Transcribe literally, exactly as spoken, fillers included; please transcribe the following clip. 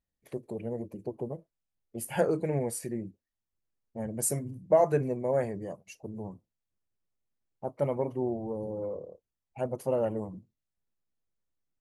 التيك توك برنامج التيك توك ده يستحقوا يكونوا ممثلين يعني، بس بعض من المواهب يعني مش كلهم. حتى انا برضو آه، بحب اتفرج عليهم.